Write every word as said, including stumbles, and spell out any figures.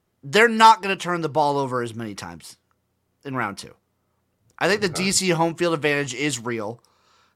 they're not going to turn the ball over as many times in round two. I think the okay. D C home field advantage is real.